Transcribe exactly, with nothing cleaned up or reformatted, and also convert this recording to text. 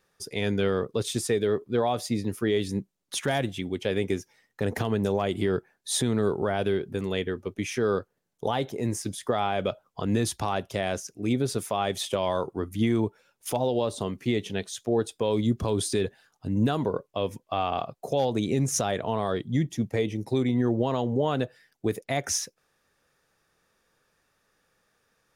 and their, let's just say their their offseason free agent strategy, which I think is going to come into light here sooner rather than later. But be sure, like and subscribe on this podcast. Leave us a five-star review. Follow us on P H N X Sports. Bo, you posted a number of uh, quality insight on our YouTube page, including your one-on-one with ex